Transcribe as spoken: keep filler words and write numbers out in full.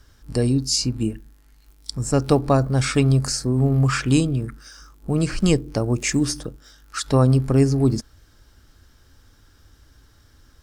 дают себе. Зато по отношению к своему мышлению у них нет того чувства, что они производят.